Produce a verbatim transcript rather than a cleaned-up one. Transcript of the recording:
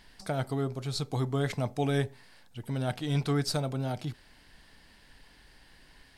Jakoby, protože se pohybuješ na poli, řekněme, nějaký intuice nebo nějakých